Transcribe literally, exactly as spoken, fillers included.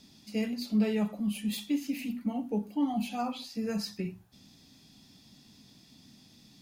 Les logiciels sont d'ailleurs conçus spécifiquement pour prendre en charge ces aspects.